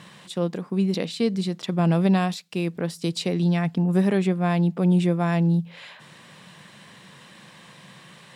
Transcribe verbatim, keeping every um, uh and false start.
začalo trochu víc řešit, že třeba novinářky prostě čelí nějakému vyhrožování, ponižování.